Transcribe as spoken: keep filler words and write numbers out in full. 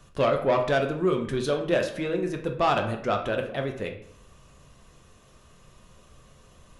Clark walked out of the room to his own desk, feeling as if the bottom had dropped out of everything.